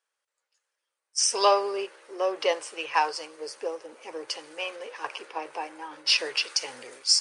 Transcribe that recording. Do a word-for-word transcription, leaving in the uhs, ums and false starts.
Slowly, low-density housing was built in Everton, mainly occupied by non-church attenders.